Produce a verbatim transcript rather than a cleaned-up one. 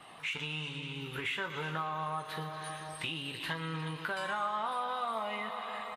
Shri Vrishabhanath तीर्थंकराय